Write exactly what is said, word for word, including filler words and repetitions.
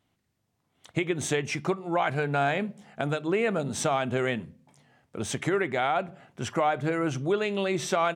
Higgins said she couldn't write her name and that Learmonth signed her in, but a security guard described her as willingly signing